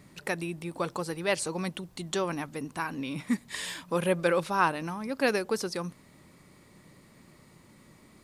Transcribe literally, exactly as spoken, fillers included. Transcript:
cerca di, di qualcosa diverso, come tutti i giovani a vent'anni vorrebbero fare, no? Io credo che questo sia un